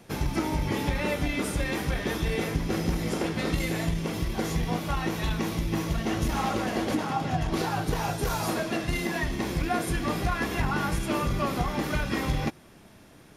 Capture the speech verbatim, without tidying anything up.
Tu mi devi seppellire, seppellire la sua montagna. Ciao, ciao, ciao, ciao, ciao. Seppellire la sua montagna sotto l'ombra di un